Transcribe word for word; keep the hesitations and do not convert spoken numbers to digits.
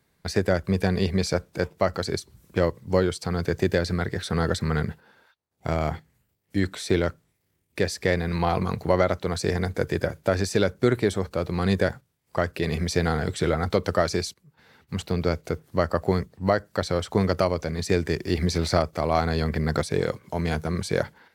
sitä, että miten ihmiset, että vaikka siis jo voi just sanoa, että itse esimerkiksi on aika semmoinen ää, yksilökeskeinen maailmankuva verrattuna siihen, että itse, tai siis sille, että pyrkii suhtautumaan itse kaikkiin ihmisiin aina yksilönä. Totta kai siis musta tuntuu, että vaikka, kuin, vaikka se olisi kuinka tavoite, niin silti ihmisillä saattaa olla aina jonkinnäköisiä omia tämmöisiä